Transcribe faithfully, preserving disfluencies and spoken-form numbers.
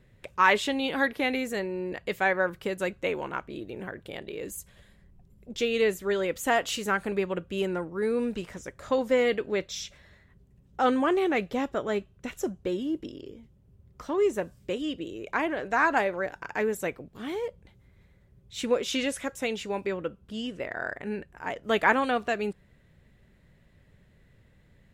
I shouldn't eat hard candies, and if I ever have kids, like, they will not be eating hard candies. Jade is really upset. She's not going to be able to be in the room because of COVID, which on one hand I get, but, like, that's a baby. Chloe's a baby. I don't, that I, re- I was like, what? She she just kept saying she won't be able to be there. And I, like, I don't know if that means